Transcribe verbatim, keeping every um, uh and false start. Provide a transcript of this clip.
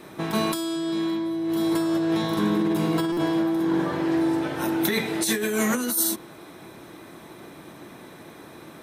A picture